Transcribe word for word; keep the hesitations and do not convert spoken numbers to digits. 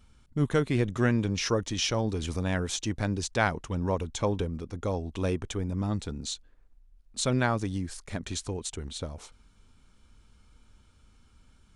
Mukoki had grinned and shrugged his shoulders with an air of stupendous doubt when Rod had told him that the gold lay between the mountains, so now the youth kept his thoughts to himself.